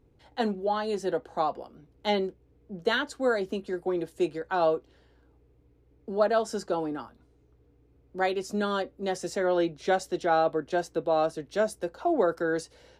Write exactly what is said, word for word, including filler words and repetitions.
And why is it a problem? And that's where I think you're going to figure out what else is going on, right? It's not necessarily just the job or just the boss or just the coworkers,